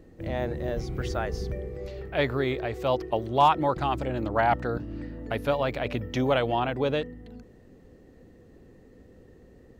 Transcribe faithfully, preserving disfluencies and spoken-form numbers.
and as precise. I agree. I felt a lot more confident in the Raptor. I felt like I could do what I wanted with it.